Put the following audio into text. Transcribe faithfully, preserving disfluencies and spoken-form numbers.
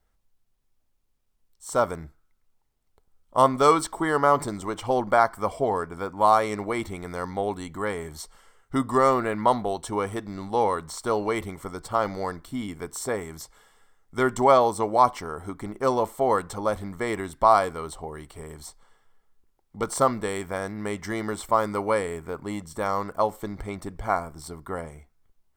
seven. On those queer mountains which hold back the horde that lie in waiting in their mouldy graves, who groan and mumble to a hidden lord still waiting for the time-worn key that saves, there dwells a watcher who can ill afford to let invaders buy those hoary caves. But some day, then, may dreamers find the way that leads down elfin-painted paths of gray.